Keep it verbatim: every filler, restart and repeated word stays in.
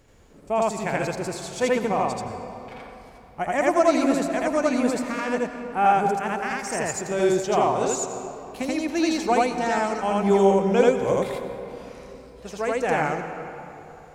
Fast as you can, just, just shake them past me. Right, everybody who has, everybody who has had, uh, who's had access to those jars, can you please write down on your notebook, just write down